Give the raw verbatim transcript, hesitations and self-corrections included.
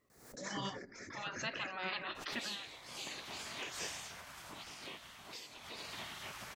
هو ساكن معانا.